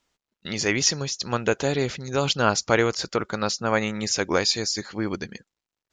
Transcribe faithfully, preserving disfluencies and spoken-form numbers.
Независимость мандатариев не должна оспариваться только на основании несогласия с их выводами.